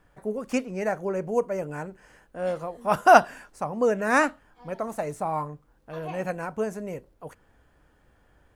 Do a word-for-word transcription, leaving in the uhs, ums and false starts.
กูก็คิดอย่างนี้แหละกูเลยพูดไปอย่างนั้นเออเขาสองหมื่นนะไม่ต้องใส่ซองเออในฐานะเพื่อนสนิทโอเค